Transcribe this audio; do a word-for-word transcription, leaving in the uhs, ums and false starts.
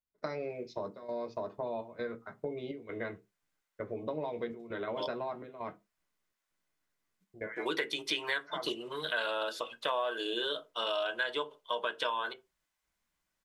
ตั้งสจสทเออพวกนี้อยู่เหมือนกันแต่ผมต้องลองไปดูหน่อยแล้วว่าจะรอดไม่รอดเดี๋ยวโอ้แต่จริงๆนะพูดถึงเอ่อสจหรือเอ่อนายกอบจนี่